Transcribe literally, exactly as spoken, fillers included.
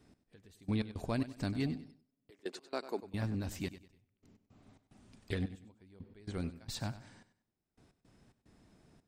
El testimonio de Juan es también el de toda la comunidad naciente. El mismo que dio Pedro en casa